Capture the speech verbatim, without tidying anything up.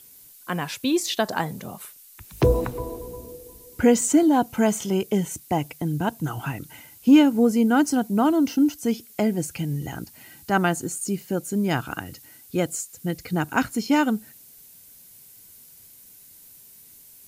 Anna Spieß, Stadt Allendorf. Priscilla Presley is back in Bad Nauheim. Hier, wo sie neunzehnhundertneunundfünfzig Elvis kennenlernt. Damals ist sie vierzehn Jahre alt. Jetzt, mit knapp achtzig Jahren,